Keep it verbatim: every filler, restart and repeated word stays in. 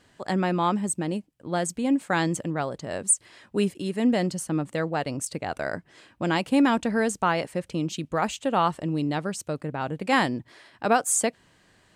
And my mom has many lesbian friends and relatives. We've even been to some of their weddings together. When I came out to her as bi at fifteen, she brushed it off and we never spoke about it again. About six